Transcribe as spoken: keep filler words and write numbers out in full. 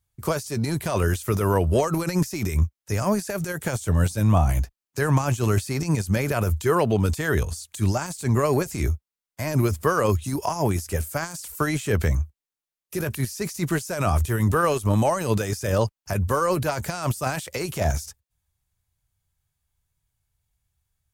Requested new colors for their award-winning seating, they always have their customers in mind. Their modular seating is made out of durable materials to last and grow with you. And with Burrow, you always get fast, free shipping. Get up to sixty percent off during Burrow's Memorial Day sale at burrow dot com slash acast.